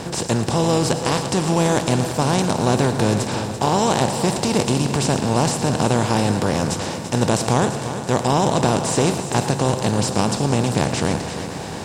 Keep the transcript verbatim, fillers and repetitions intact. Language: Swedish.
and polos, activewear, and fine leather goods, all at fifty to eighty percent less than other high-end brands. And the best part? They're all about safe, ethical, and responsible manufacturing.